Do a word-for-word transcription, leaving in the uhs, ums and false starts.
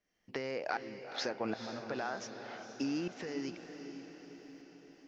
de, al- o sea, con las manos peladas y se dedica